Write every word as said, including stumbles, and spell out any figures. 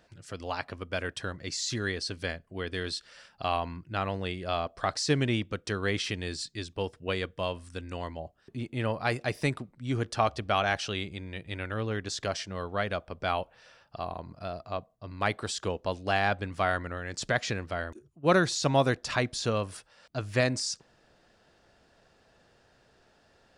for the lack of a better term, a serious event where there's um, not only uh, proximity, but duration is is both way above the normal. You, you know, I, I think you had talked about actually in in an earlier discussion or a write-up about um, a, a, a microscope, a lab environment, or an inspection environment. What are some other types of events?